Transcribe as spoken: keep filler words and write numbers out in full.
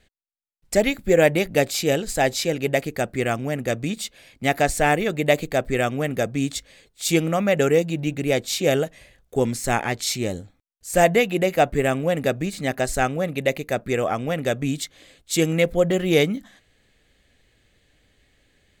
tarik piero adek gachiel saa achiel gi dakika piero ang'wen gabich nyaka saa ariyo gi dakika piero ang'wen gabich chieng' nomedore gi digri achiel kuom saa achiel. Saa adek gi dakika piero ang'wen gabich nyaka saa ang'wen gi dakika piero ang'wen gabich chieng' ne pod rieny